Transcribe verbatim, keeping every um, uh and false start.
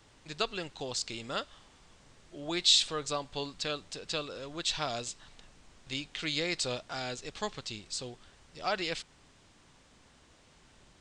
the Dublin Core schema, which for example tell, tell uh, which has the creator as a property. So the I D F